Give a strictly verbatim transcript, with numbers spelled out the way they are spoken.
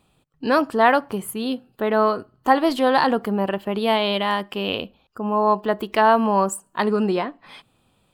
No, claro que sí, pero tal vez yo a lo que me refería era que, como platicábamos algún día,